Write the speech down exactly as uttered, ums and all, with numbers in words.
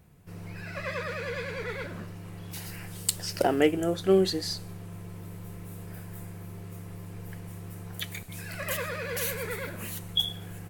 Stop making those noises.